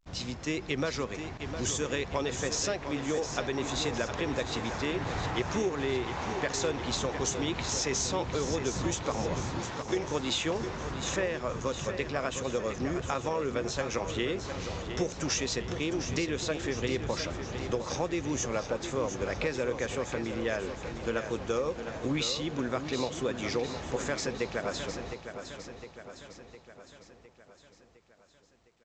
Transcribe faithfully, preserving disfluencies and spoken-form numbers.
L'activité est majorée. Vous serez en effet cinq millions à bénéficier de la prime d'activité et pour les personnes qui sont au SMIC, c'est cent euros de plus par mois. Une condition, faire votre déclaration de revenus avant le vingt-cinq janvier pour toucher cette prime dès le cinq février prochain. Donc rendez-vous sur la plateforme de la Caisse d'allocation familiale de la Côte d'Or ou ici, boulevard Clémenceau à Dijon, pour faire cette déclaration.